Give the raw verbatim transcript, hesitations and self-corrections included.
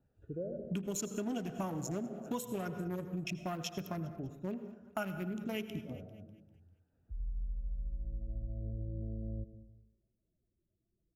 După o săptămână de pauză, fostul antrenor principal Ștefan Apostol a revenit la echipă.